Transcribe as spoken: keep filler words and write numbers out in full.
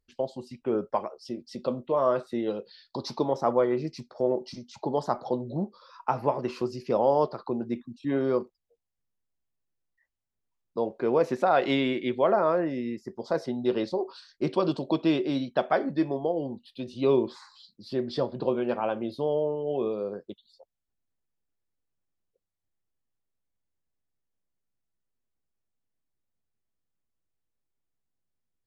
je pense aussi que c'est comme toi, hein, c'est, euh, quand tu commences à voyager, tu, prends, tu, tu commences à prendre goût à voir des choses différentes, à connaître des cultures. Donc, euh, ouais, c'est ça. Et, et voilà, hein, et c'est pour ça, c'est une des raisons. Et toi, de ton côté, tu n'as pas eu des moments où tu te dis, oh, j'ai j'ai envie de revenir à la maison euh, et tout ça.